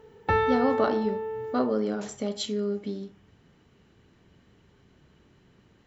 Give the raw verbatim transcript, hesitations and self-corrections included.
Yeah, what about you? What will your statue be?